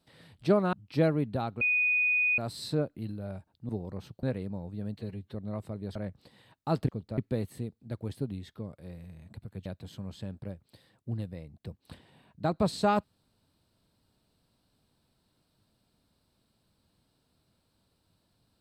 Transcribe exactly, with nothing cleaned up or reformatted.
John Jerry Douglas, il lavoro su cui andremo, ovviamente ritornerò a farvi ascoltare altri pezzi da questo disco, eh, anche perché già sono sempre un evento. Dal passato